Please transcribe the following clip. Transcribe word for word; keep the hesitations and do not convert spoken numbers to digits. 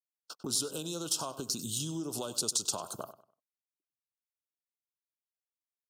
Was there any other topic that you would have liked us to talk about?